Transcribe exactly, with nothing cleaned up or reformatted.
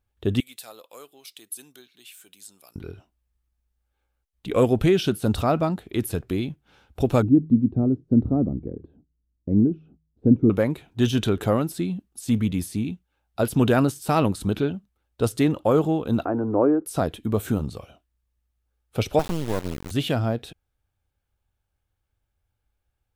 Der digitale Euro steht sinnbildlich für diesen Wandel. Die Europäische Zentralbank, E Z B, propagiert digitales Zentralbankgeld, englisch Central Bank Digital Currency, C B D C, als modernes Zahlungsmittel, das den Euro in eine neue Zeit überführen soll. Versprochen wurden Sicherheit,